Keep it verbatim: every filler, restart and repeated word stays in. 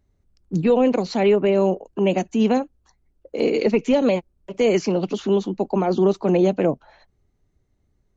yo en Rosario veo negativa. Eh, efectivamente, si nosotros fuimos un poco más duros con ella, pero